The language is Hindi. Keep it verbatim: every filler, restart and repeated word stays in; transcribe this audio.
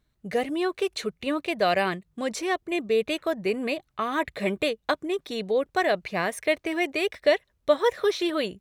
गर्मियों की छुट्टियों के दौरान मुझे अपने बेटे को दिन में आठ घंटे अपने कीबोर्ड पर अभ्यास करते हुए देखकर बहुत खुशी हुई।